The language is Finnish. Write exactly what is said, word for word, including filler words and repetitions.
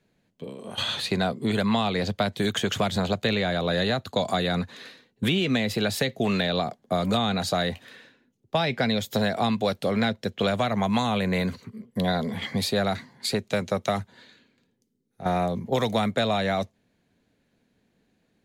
siinä yhden maalin ja se päättyi yksi yksi varsinaisella peliajalla ja jatkoajan viimeisillä sekunneilla Ghana sai paikan, josta se ampui, että oli näytti, että tulee varma maali, niin, ja, niin siellä sitten tota, uh, Uruguayn pelaaja